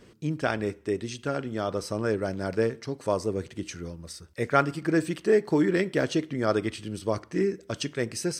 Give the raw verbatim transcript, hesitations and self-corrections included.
İnternette, dijital dünyada, sanal evrenlerde çok fazla vakit geçiriyor olması. Ekrandaki grafikte koyu renk gerçek dünyada geçirdiğimiz vakti, açık renk ise